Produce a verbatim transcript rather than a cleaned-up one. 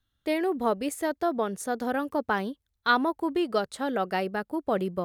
ତେଣୁ ଭବିଷ୍ୟତ ବଂଶଧରଙ୍କ ପାଇଁ, ଆମକୁ ବି ଗଛ ଲଗାଇବାକୁ ପଡ଼ିବ ।